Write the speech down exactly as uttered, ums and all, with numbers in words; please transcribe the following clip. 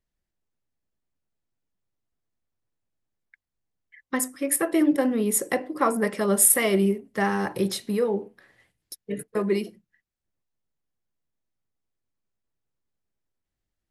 Mas por que que você tá perguntando isso? É por causa daquela série da H B O? Que é sobre.